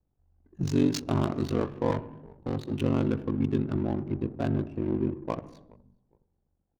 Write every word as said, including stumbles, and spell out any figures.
These are therefore also generally forbidden among independently living parts.